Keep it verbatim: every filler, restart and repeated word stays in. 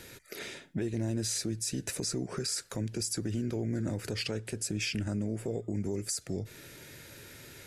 Wegen eines Suizidversuches kommt es zu Behinderungen auf der Strecke zwischen Hannover und Wolfsburg.